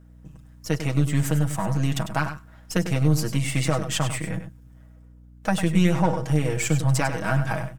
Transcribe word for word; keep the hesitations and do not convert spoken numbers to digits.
在铁路局分的房子里长大，在铁路子弟学校里上学。大学毕业后，他也顺从家里的安排，